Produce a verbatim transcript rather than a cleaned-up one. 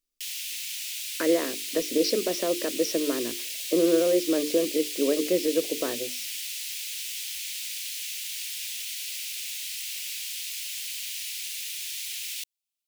Allà, decideixen passar el cap de setmana en una de les mansions estiuenques desocupades.